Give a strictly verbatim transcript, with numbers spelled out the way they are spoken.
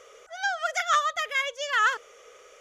สรุปมึงจะขอเขาแต่งงานจริงเหรอ